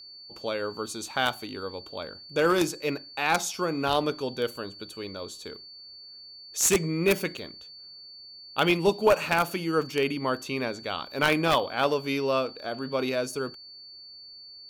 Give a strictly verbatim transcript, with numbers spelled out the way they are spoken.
player versus half a year of a player. There is an astronomical difference between those two. Significant. I mean, look what half a year of J D Martinez got. And I know, Al Avila, everybody has their...